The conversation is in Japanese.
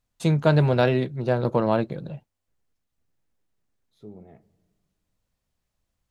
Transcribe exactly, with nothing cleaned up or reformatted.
瞬間でもなれるみたいなところもあるけどね。そうね。